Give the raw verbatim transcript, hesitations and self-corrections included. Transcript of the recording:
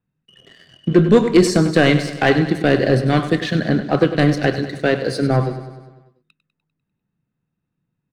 The book is sometimes identified as nonfiction and other times identified as a novel.